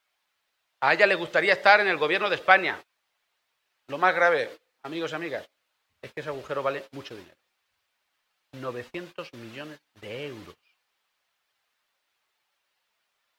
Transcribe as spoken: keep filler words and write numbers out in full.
A ella le gustaría estar en el gobierno de España. Lo más grave, amigos y amigas, es que ese agujero vale mucho dinero. novecientos millones de euros.